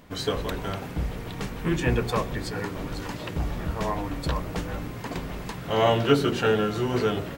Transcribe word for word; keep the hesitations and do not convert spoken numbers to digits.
Stuff like that. Who'd you end up talking to today? How long were you talking to them? Um, just the trainers. It wasn't